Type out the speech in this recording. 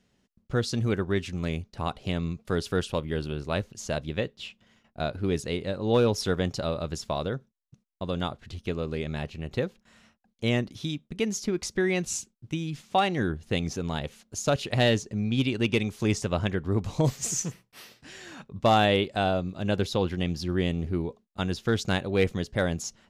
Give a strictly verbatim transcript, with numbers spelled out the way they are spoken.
person who had originally taught him for his first twelve years of his life, Savyevich, uh, who is a, a loyal servant of, of his father, although not particularly imaginative. And he begins to experience the finer things in life, such as immediately getting fleeced of one hundred rubles by um, another soldier named Zurin, who, on his first night away from his parents,